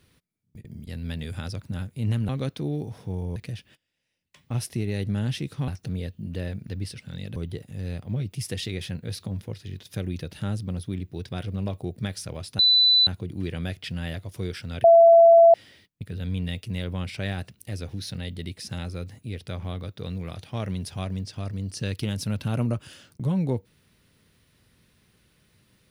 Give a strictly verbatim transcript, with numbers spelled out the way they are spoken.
ilyen menőházaknál. Én nem hallgató, hogy azt írja egy másik, ha láttam ilyet, de, de biztos nagyon érdekel, hogy a mai tisztességesen összkomfortosított felújított házban az Újlipót városban a lakók megszavazták, hogy újra megcsinálják a folyosón a miközben mindenkinél van saját. Ez a huszonegyedik század, írta a hallgató a nulla hat harminc harminc harminc kilencvenöt háromra. Gangok